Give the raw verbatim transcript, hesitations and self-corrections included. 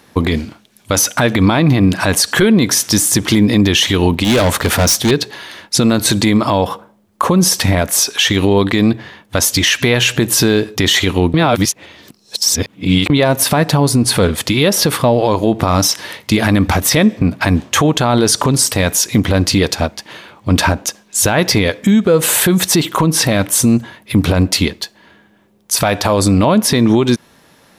was allgemeinhin als Königsdisziplin in der Chirurgie aufgefasst wird, sondern zudem auch Kunstherzchirurgin, was die Speerspitze der Chirurgie ist. Im Jahr zweitausendzwölf die erste Frau Europas, die einem Patienten ein totales Kunstherz implantiert hat und hat seither über fünfzig Kunstherzen implantiert. zweitausendneunzehn wurde